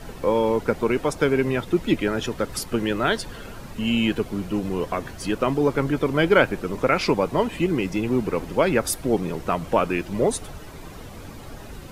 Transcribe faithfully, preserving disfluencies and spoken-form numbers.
которые поставили меня в тупик. Я начал так вспоминать и такой думаю, а где там была компьютерная графика? Ну хорошо, в одном фильме «День выборов два» я вспомнил, там падает мост,